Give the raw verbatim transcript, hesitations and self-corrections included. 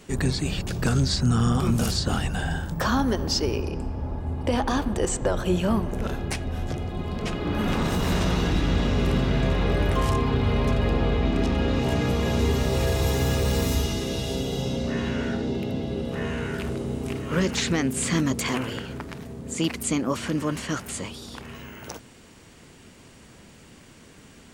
Ihr Gesicht ganz nah an das seine. Kommen Sie. Der Abend ist noch jung. Richmond Cemetery, siebzehn Uhr fünfundvierzig.